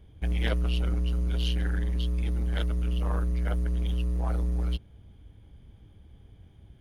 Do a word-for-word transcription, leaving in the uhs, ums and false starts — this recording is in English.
Many episodes of this series even had a bizarre Japanese Wild West